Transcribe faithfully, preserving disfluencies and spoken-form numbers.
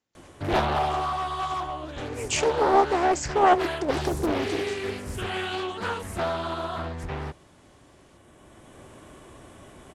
Ничего, нас хвалит только будет.